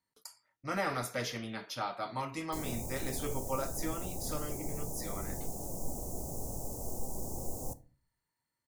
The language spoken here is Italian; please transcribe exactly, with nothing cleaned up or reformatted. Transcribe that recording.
Non è una specie minacciata, ma ultimamente le sue popolazioni sono in diminuzione.